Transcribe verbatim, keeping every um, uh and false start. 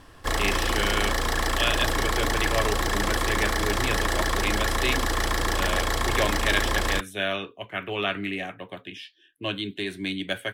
és ezt követően pedig arról fogunk beszélgetni, hogy mi az a faktor investing, hogyan kerestek ezzel akár dollármilliárdokat is nagy intézményi befektetések,